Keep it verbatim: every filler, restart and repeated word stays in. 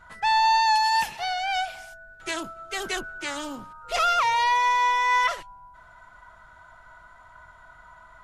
Do, do, do, do.